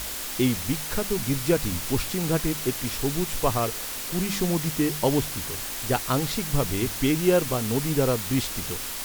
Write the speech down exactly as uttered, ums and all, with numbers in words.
এই বিখ্যাত গির্জাটি পশ্চিমঘাটের একটি সবুজ পাহাড় কুরিসুমুদিতে অবস্থিত, যা আংশিকভাবে পেরিয়ার বা নদী দ্বারা বেষ্টিত।